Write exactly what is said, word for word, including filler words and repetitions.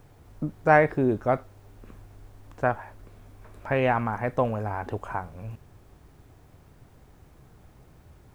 ได้คือก็จะพยายามมาให้ตรงเวลาทุกครั้ง